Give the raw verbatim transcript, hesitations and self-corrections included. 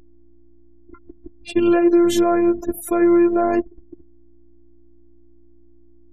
She later joined the fiery knight.